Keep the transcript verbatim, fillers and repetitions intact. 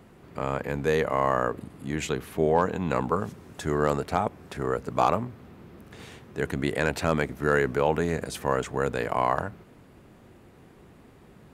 uh, and they are usually four in number. Two are on the top, two are at the bottom. There can be anatomic variability as far as where they are.